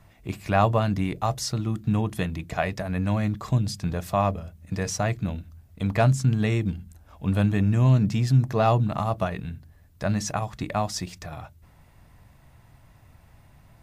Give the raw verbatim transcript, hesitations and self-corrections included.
Ich glaube an die absolute Notwendigkeit einer neuen Kunst in der Farbe, in der Zeichnung, im ganzen Leben. Und wenn wir nur in diesem Glauben arbeiten, dann ist auch die Aussicht da.